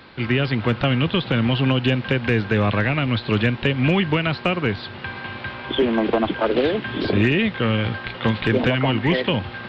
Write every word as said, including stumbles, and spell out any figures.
El día cincuenta minutos, tenemos un oyente desde Barragán, nuestro oyente. Muy buenas tardes. Sí, muy buenas tardes. Sí, ¿con, con quién tenemos el gusto?